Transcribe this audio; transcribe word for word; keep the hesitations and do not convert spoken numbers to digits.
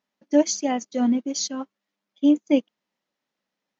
داشتی از جانب شاه که این سکه